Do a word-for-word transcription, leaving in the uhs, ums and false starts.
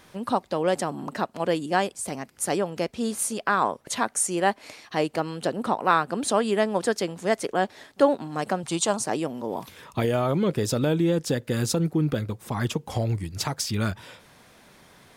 準確度咧就唔及我哋而家成日使用嘅 P C R 測試咧係咁準確啦。咁所以咧澳洲政府一直咧都唔係咁主張使用嘅。係啊，咁啊其實咧呢一隻嘅新冠病毒快速抗原測試咧。